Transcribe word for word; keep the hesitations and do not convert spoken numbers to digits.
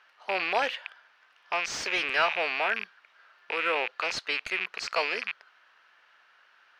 Håndmar. Han svinga håndmaren og råka spikeren på skallen.